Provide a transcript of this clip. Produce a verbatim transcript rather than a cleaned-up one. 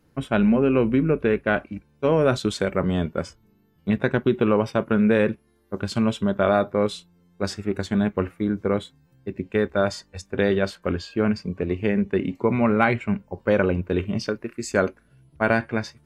Vamos al módulo biblioteca y todas sus herramientas. En este capítulo vas a aprender lo que son los metadatos, clasificaciones por filtros, etiquetas, estrellas, colecciones inteligentes y cómo Lightroom opera la inteligencia artificial para clasificar